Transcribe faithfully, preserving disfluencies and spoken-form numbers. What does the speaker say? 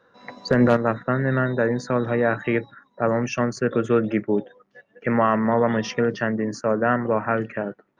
زندان رفتن من در این سالهای اخیر برام شانس بزرگی بود که معما و مشکل چندین ساله‌ام را حل کرد.